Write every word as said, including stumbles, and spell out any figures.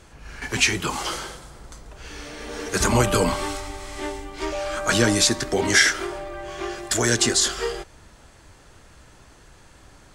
Это чей дом? Это мой дом. А я, если ты помнишь, твой отец.